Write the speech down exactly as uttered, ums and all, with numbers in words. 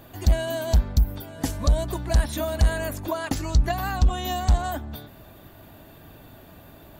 Levanto pra chorar às quatro da manhã.